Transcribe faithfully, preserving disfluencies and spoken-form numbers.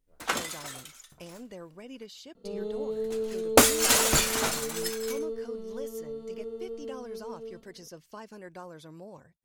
Diamonds, and they're ready to ship to your door. Use promo code LISTEN to get fifty dollars off your purchase of five hundred dollars or more.